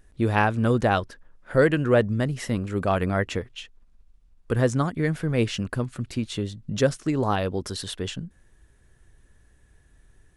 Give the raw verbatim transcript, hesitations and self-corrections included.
You have, no doubt, heard and read many things regarding our church. But has not your information come from teachers justly liable to suspicion?